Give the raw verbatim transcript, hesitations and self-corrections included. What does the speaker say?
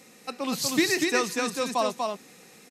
pelos filisteus, os filisteus falam,